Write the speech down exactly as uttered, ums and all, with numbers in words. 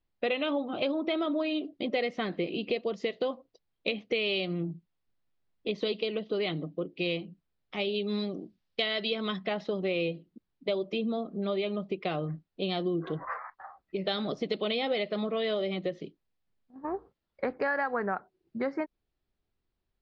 Pero no, es un, es un tema muy interesante y que, por cierto, este, eso hay que irlo estudiando porque hay mm, cada día más casos de, de autismo no diagnosticado en adultos. Y estamos, si te pones a ver, estamos rodeados de gente así. Ujú. Es que ahora, bueno, yo siento